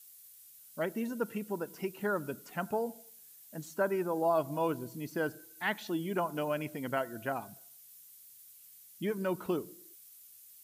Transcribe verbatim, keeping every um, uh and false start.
Right? These are the people that take care of the temple and study the law of Moses. And he says, actually, you don't know anything about your job. You have no clue.